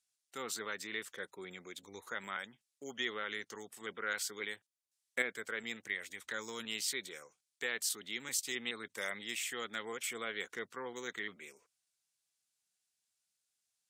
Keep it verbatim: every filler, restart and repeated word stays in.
то заводили в какую-нибудь глухомань, убивали, труп выбрасывали. Этот Рамин прежде в колонии сидел, пять судимостей имел и там еще одного человека проволокой убил.